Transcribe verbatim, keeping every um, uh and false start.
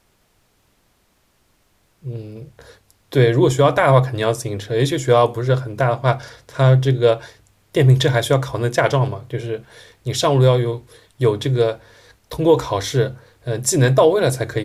嗯，对，如果学校大的话，肯定要自行车；，也许学校不是很大的话，它这个电瓶车还需要考那驾照嘛，就是你上路要有有这个通过考试，呃，技能到位了才可以。